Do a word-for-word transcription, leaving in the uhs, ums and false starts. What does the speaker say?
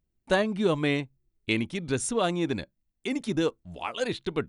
Thank you അമ്മേ, എനിക്ക് dress വാങ്ങിയതിന്. എനിക്കിത് വളരെ ഇഷ്ടപ്പെട്ടു.